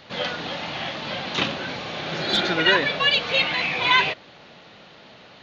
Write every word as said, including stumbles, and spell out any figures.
To the day.